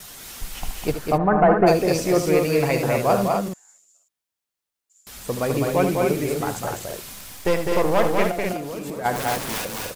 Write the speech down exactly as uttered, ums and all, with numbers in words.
If someone types S E O training in Hyderabad, so by default you use this match site. Then for what kind of keywords you add that?